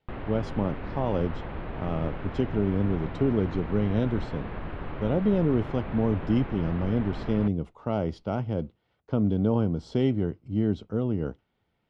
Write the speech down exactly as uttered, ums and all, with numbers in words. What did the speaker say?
Westmont College, uh, particularly under the tutelage of Ray Anderson, that I began to reflect more deeply on my understanding of Christ. I had come to know him as Savior years earlier,